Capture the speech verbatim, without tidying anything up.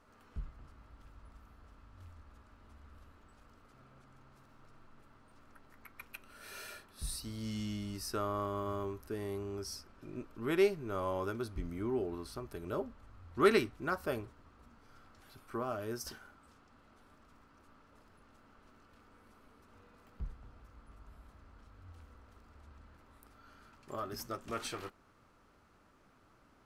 See some things. Really? No, there must be murals or something. No? Really? Nothing. Surprised. Well, it's not much of a